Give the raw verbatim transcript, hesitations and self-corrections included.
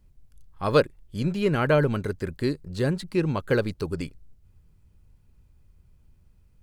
அவர் இந்திய நாடாளுமன்றத்திற்கு ஜஞ்கிர் மக்களவைத் தொகுதி.